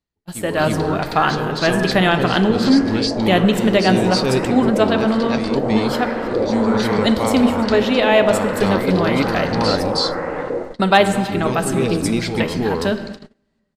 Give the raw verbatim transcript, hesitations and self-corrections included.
was der da so erfahren hat. Weißt du, die können ja einfach anrufen, der hat nichts mit der ganzen Sache zu tun und sagt einfach nur so, ich, hab, ich interessiere mich für V G A, ja, was gibt es denn da für Neuigkeiten oder so. Man weiß es nicht genau, was sie mit ihm zu besprechen hatte.